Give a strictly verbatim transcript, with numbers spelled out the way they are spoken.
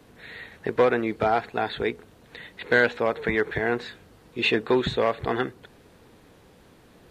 They bought a new bath last week. Spare a thought for your parents. You should go soft on him.